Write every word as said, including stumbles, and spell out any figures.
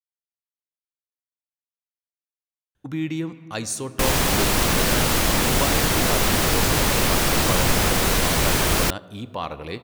rubidium isotope ഈ പാറകളെ